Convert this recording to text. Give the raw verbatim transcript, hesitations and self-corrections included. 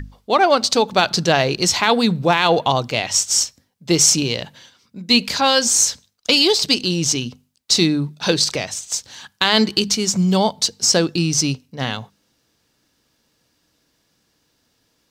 What I want to talk about today is how we wow our guests this year, because it used to be easy to host guests, and it is not so easy now.